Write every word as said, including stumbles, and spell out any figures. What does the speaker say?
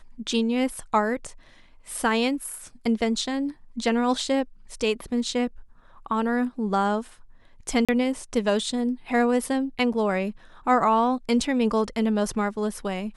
genius, art, science, invention, generalship, statesmanship, honor, love, tenderness, devotion, heroism, and glory are all intermingled in a most marvelous way.